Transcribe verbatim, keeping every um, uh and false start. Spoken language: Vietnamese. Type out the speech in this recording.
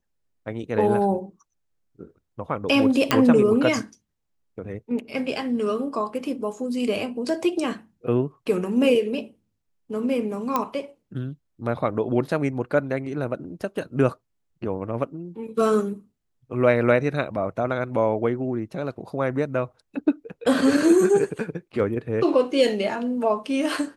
Anh nghĩ cái đấy là Ồ, nó khoảng độ bốn em đi bốn ăn trăm nghìn một nướng cân, nha. kiểu thế. Ừ, em đi ăn nướng có cái thịt bò Fuji đấy em cũng rất thích nha. Ừ. Kiểu nó mềm ấy, nó mềm nó ngọt ấy. Ừ. Mà khoảng độ bốn trăm nghìn một cân thì anh nghĩ là vẫn chấp nhận được, kiểu nó vẫn Vâng. loè loè thiên hạ bảo tao đang ăn bò Wagyu thì chắc là cũng không ai biết đâu. Kiểu như thế. Không có tiền để ăn bò kia.